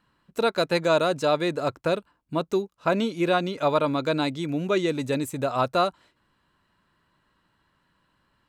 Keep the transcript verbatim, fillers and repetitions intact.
ಚಿತ್ರಕಥೆಗಾರ ಜಾವೇದ್ ಅಖ್ತರ್ ಮತ್ತು ಹನಿ ಇರಾನಿ ಅವರ ಮಗನಾಗಿ ಮುಂಬೈಯಲ್ಲಿ ಜನಿಸಿದ ಆತ